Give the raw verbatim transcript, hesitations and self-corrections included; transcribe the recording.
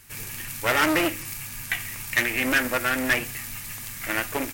Well, Andy, can you remember that night when I come